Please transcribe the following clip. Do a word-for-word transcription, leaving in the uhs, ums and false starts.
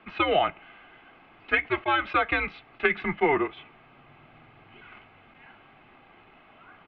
and so on. Take the five seconds, take some photos.